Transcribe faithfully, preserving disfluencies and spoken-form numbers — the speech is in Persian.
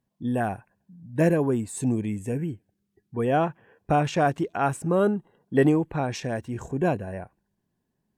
لە دەرەوەی سنووری زەوی. بۆیە پاشایەتی ئاسمان لە نێو پاشایەتی خودادایە.